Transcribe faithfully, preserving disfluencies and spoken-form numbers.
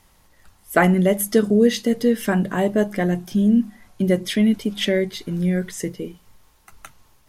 Seine letzte Ruhestätte fand Albert Gallatin in der Trinity Church in New York City.